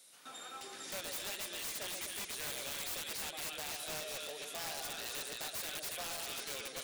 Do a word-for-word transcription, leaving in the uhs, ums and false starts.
So it's letting this crazy figure around, so this might be about thirty or forty-five, so there's about seventy-five to the building.